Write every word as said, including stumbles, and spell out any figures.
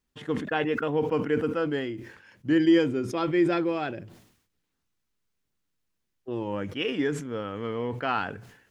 acho que eu ficaria com a roupa preta também. Beleza, sua vez agora. Pô, que isso, meu, meu cara.